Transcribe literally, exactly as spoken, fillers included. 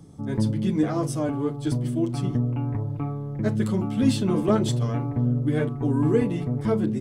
and to begin the outside work just before tea. At the completion of lunchtime, we had already covered the